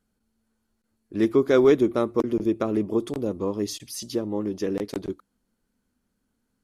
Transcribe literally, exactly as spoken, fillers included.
Les Cocaouets de Paimpol devaient parler breton d'abord et subsidiairement le dialecte de Caen.